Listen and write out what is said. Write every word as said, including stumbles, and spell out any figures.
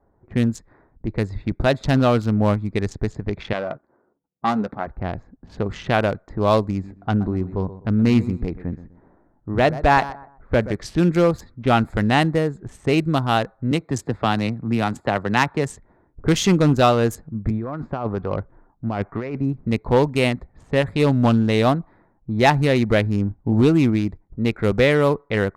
patrons, because if you pledge ten dollars or more, you get a specific shout out on the podcast. So shout out to all these unbelievable, amazing patrons. Red Bat, Frederick Sundros, John Fernandez, Said Mahat, Nick DeStefane, Leon Stavronakis, Christian Gonzalez, Bjorn Salvador, Mark Grady, Nicole Gant, Sergio Monleon, Yahya Ibrahim, Willie Reed, Nick Ribeiro, Eric